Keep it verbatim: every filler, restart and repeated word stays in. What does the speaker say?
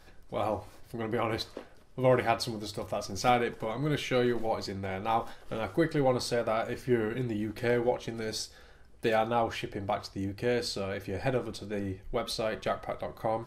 Well, if I'm going to be honest, I've already had some of the stuff that's inside it, but I'm going to show you what is in there now. And I quickly want to say that if you're in the U K watching this, they are now shipping back to the U K, so if you head over to the website jackpack dot com